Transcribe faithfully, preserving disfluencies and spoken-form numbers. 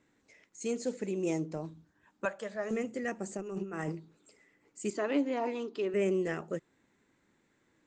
sin sufrimiento, porque realmente la pasamos mal. Si sabes de alguien que venda o